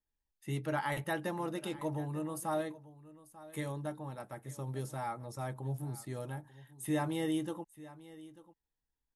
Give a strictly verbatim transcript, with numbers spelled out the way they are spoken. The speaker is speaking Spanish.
Sí, pero ahí está el temor de que como uno no sabe qué onda con el ataque zombie, o sea, no sabe cómo funciona, si da miedito.